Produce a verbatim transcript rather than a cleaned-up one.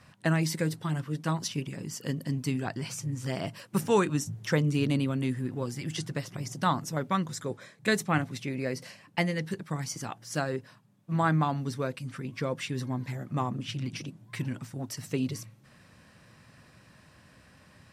And I used to go to Pineapple dance studios and, and do like lessons there. Before it was trendy and anyone knew who it was, it was just the best place to dance. So I would bunk off school, go to Pineapple Studios, and then they put the prices up. So my mum was working three jobs. She was a one-parent mum. She literally couldn't afford to feed us.